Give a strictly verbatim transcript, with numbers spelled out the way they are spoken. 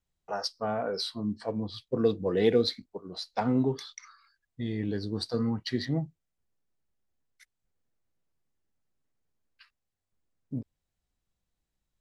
Raspa son famosos por los boleros y por los tangos, y les gustan muchísimo.